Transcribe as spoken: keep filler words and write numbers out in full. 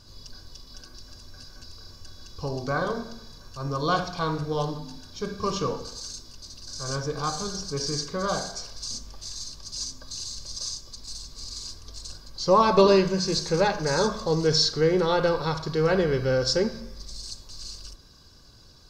pull down, and the left hand one should push up. And as it happens, this is correct. So I believe this is correct now on this screen. I don't have to do any reversing.